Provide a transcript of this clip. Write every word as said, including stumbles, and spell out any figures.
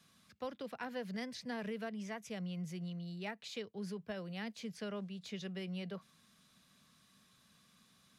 Sportów, a wewnętrzna rywalizacja między nimi. Jak się uzupełniać? Co robić, żeby nie dochodzić